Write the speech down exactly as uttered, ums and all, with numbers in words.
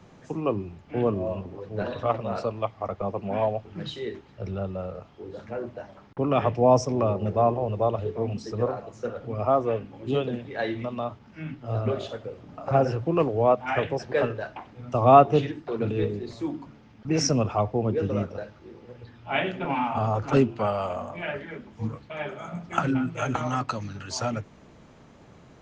كل القوى اه والاتفاق ودخلت المسلح حركات المقاومة، ومشيت ال- ال- ودخلت كلها حتواصل نضالها، ونضالها هيكون مستمر. سجارة السبت وهذا ومشيت يعني الفي اي بي أننا اللون آه شكل هذه كل القوات تصبح اكلت تقاتل وشربت ولفيت ل- للسوق باسم الحكومة الجديدة. ويضرب آه طيب، آه هل هل هناك من رسالة